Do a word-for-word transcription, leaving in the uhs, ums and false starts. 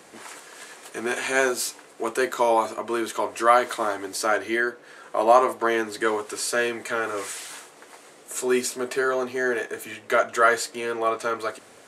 and it has what they call, I believe it's called dry climb inside here. A lot of brands go with the same kind of fleece material in here, and if you've got dry skin, a lot of times like